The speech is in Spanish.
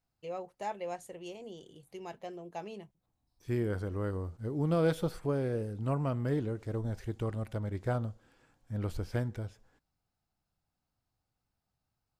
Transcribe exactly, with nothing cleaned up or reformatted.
le va a gustar, le va a hacer bien y, y estoy marcando un camino. Sí, desde luego. Eh, Uno de esos fue Norman Mailer, que era un escritor norteamericano en los sesenta.